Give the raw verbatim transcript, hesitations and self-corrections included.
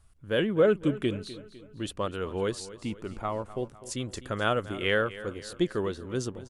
"Very well, Goodkins," responded a voice, deep and powerful, that seemed to come out of the air, for the speaker was invisible.